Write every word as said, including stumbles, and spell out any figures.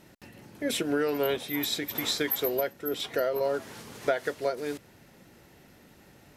Here's some real nice U sixty-six Electra Skylark backup light lens.